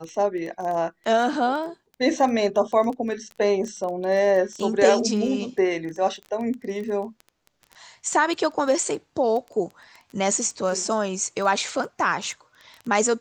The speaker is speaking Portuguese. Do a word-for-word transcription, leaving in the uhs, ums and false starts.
sabe? A, Aham, o pensamento, a forma como eles pensam, né? Sobre a- o mundo entendi. deles. Eu acho tão incrível. Sabe que eu conversei pouco nessas Hum. situações, eu acho fantástico. Mas eu